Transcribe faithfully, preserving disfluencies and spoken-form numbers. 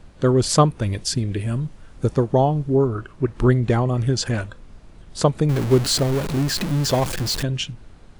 There was something, it seemed to him, that the wrong word would bring down on his head, something that would so at least ease off his tension.